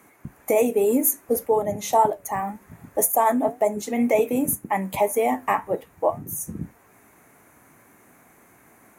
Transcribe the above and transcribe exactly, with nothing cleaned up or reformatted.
Davies was born in Charlottetown, the son of Benjamin Davies and Kezia Atwood Watts.